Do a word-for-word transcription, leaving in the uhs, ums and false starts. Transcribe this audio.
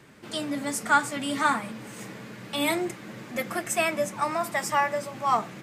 in the viscosity high, and the quicksand is almost as hard as a wall.